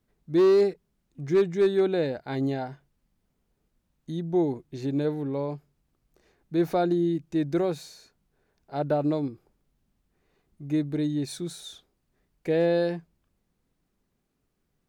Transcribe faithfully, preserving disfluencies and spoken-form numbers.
Be jue'jue yole anya ibo Genevu lo befali Tedros Adhanom Ghebreyesus ke